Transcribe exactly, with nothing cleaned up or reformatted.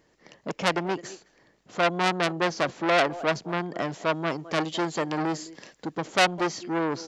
academics, former members of law enforcement and former intelligence analysts to perform these roles.